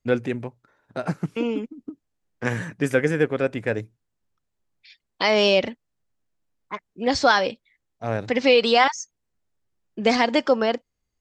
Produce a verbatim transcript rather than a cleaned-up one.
No el tiempo. Ah, Mm, listo, ¿qué se te ocurre a ti, Cari? a ver, una suave. A ver. ¿Preferirías dejar de comer